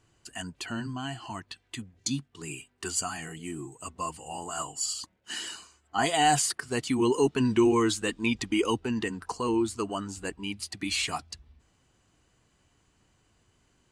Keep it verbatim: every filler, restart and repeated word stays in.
and turn my heart to deeply desire you above all else. I ask that you will open doors that need to be opened and close the ones that needs to be shut.